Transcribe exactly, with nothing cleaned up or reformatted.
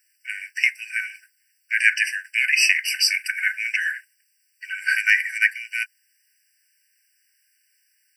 uh, people who might have different body shapes or something. I wonder, you know, how they, how they go about